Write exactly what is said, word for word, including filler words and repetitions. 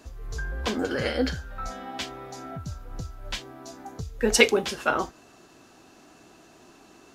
on the lid. I'm going to take Winterfell.